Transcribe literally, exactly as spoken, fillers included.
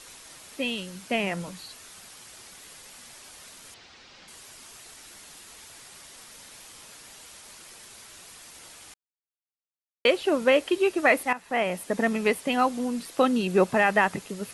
Sim, temos. Deixa eu ver que dia que vai ser a festa, pra mim ver se tem algum disponível para a data que você